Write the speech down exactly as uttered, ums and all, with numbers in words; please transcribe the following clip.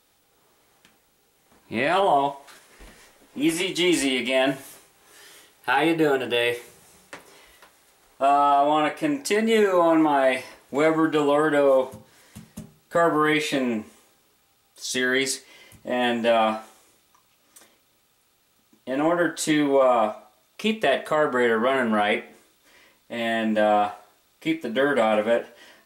Yeah, hello. Easy Jeezy again. How you doing today? Uh, I want to continue on my Weber Delorto carburation series, and uh, in order to uh, keep that carburetor running right and uh, keep the dirt out of it,